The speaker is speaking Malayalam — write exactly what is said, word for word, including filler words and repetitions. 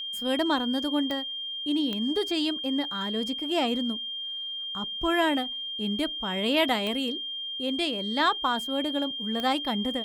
പാസ്വേഡ് മറന്നതുകൊണ്ട് ഇനി എന്തു ചെയ്യും എന്ന് ആലോചിക്കുകയായിരുന്നു. അപ്പോഴാണ് എന്റെ പഴയ ഡയറിയിൽ എന്റെ എല്ലാ പാസ്വേഡുകളും ഉള്ളതായി കണ്ടത്.